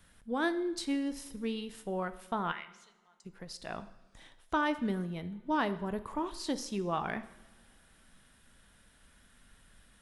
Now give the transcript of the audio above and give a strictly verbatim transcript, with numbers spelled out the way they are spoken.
One, two, three, four, five, said Monte Cristo. Five million. Why, what a crossus you are!